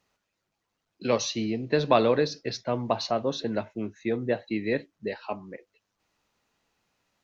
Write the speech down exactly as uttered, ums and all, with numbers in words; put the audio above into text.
Los siguientes valores están basados en la función de acidez de Hammett.